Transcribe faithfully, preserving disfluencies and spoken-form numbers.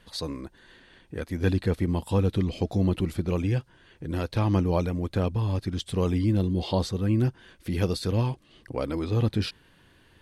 يأتي ذلك فيما قالت الحكومة الفيدرالية إنها تعمل على متابعة الأستراليين المحاصرين في هذا الصراع، وأن وزارة